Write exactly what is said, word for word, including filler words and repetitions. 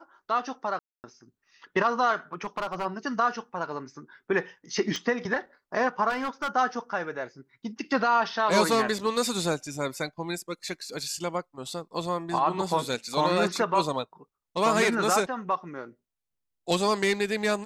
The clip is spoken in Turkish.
daha çok para kazanırsın. Biraz daha çok para kazandığın için daha çok para kazanırsın. Böyle şey üstel gider. Eğer paran yoksa daha çok kaybedersin. Gittikçe daha aşağı E o doğru zaman biz inersin. bunu nasıl düzelteceğiz abi? Sen komünist bakış açı- açısıyla bakmıyorsan o zaman biz bunu Abi nasıl kom düzelteceğiz? Onu komüniste açıkla o bak zaman. O zaman hayır komünizme nasıl? zaten bakmıyorum. O zaman benim dediğim yanlış.